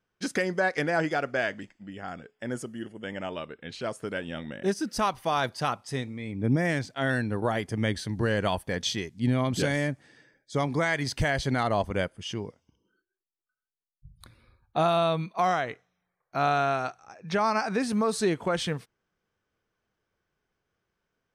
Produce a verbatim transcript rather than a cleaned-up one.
Just came back, and now he got a bag be- behind it. And it's a beautiful thing, and I love it. And shouts to that young man. It's a top five, top ten meme. The man's earned the right to make some bread off that shit. You know what I'm yes. saying? So I'm glad he's cashing out off of that for sure. Um. All right. Uh, John, this is mostly a question